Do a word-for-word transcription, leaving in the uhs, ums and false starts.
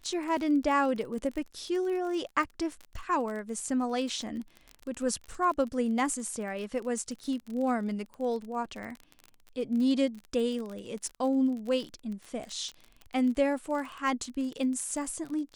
nature had endowed it with a peculiarly active power of assimilation, which was probably necessary if it was to keep warm in the cold water. It needed daily its own weight in fish, and therefore had to be incessantly